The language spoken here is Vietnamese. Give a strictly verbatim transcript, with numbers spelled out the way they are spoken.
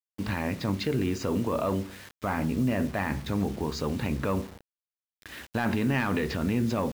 thái trong triết lý sống của ông và những nền tảng cho một cuộc sống thành công. Làm thế nào để trở nên giàu